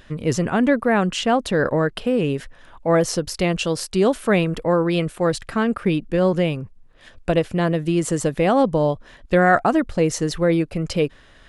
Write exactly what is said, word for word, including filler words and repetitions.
is an underground shelter or cave, or a substantial steel-framed or reinforced concrete building. But if none of these is available, there are other places where you can take